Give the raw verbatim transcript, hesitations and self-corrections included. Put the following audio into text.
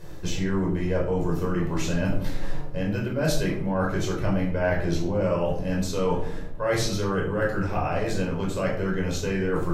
This year would be up over thirty percent. And the domestic markets are coming back as well. And so prices are at record highs, and it looks like they're going to stay there for